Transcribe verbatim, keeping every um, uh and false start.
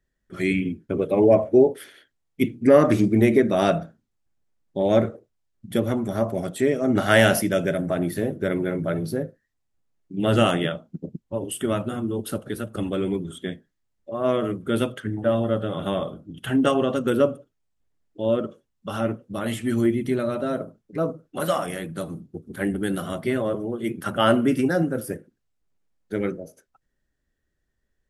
भाई मैं बताऊँ आपको, इतना भीगने के बाद, और जब हम वहां पहुंचे और नहाया सीधा गर्म पानी से, गर्म गर्म पानी से, मजा आ गया। और उसके बाद ना हम लोग सबके सब कंबलों में घुस गए, और गजब ठंडा हो रहा था, हाँ ठंडा हो रहा था गजब। और बाहर बारिश भी हो रही थी लगातार, मतलब मजा आ गया एकदम ठंड में नहा के। और वो एक थकान भी थी ना अंदर से, जबरदस्त।